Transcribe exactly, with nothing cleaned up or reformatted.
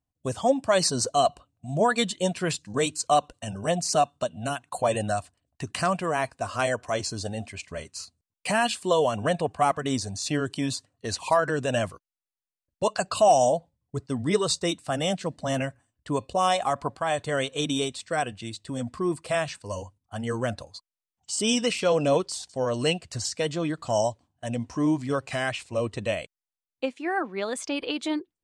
With home prices up, mortgage interest rates up, and rents up but not quite enough to counteract the higher prices and interest rates, cash flow on rental properties in Syracuse is harder than ever. Book a call with the Real Estate Financial Planner to apply our proprietary eighty-eight strategies to improve cash flow on your rentals. See the show notes for a link to schedule your call and improve your cash flow today. If you're a real estate agent,